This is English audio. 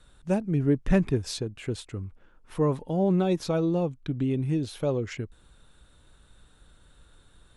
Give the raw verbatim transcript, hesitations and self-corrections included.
That me repenteth, said Tristram, for of all knights I love to be in his fellowship.